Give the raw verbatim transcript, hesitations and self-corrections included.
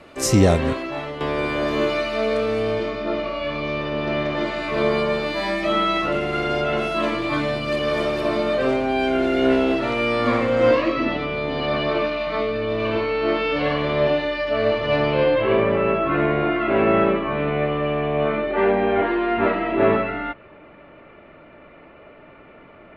Siang.